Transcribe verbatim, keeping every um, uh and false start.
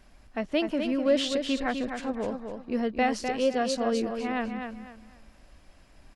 I think if you wish to keep out of trouble, you had best aid us all you can.